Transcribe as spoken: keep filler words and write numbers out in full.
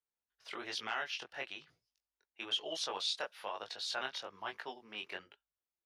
Through his marriage to Peggy, he was also a stepfather to Senator Michael Meighen.